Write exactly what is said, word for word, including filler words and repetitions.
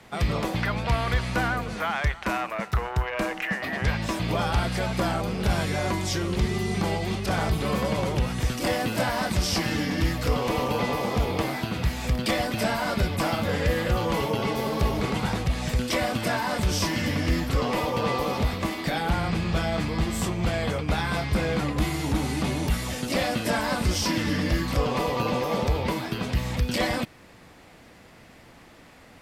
Come onいさん埼玉子焼き若旦那が注文担当ケンタ寿司行こうケンタで食べようケンタ寿司行こう看板娘が待ってるケンタ寿司行こう